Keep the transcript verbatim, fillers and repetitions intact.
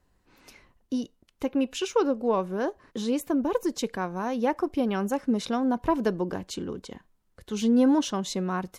I tak mi przyszło do głowy, że jestem bardzo ciekawa, jak o pieniądzach myślą naprawdę bogaci ludzie, którzy nie muszą się martwić